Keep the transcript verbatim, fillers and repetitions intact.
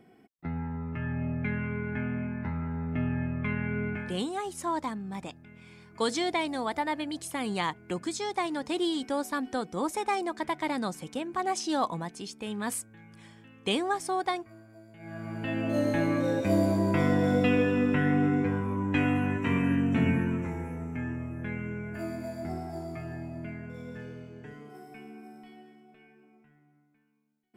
恋愛相談まで。ごじゅう代の渡辺美希さんやろくじゅう代のテリー伊藤さんと同世代の方からの世間話をお待ちしています。電話相談